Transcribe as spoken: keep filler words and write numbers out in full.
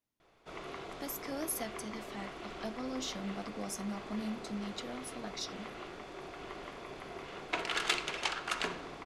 Pascal accepted the fact of evolution but was an opponent to natural selection.